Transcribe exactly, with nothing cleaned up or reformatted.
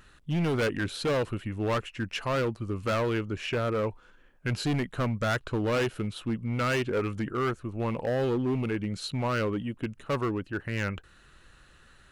You know that yourself if you've watched your child through the valley of the shadow and seen it come back to life and sweep night out of the earth with one all-illuminating smile that you could cover with your hand.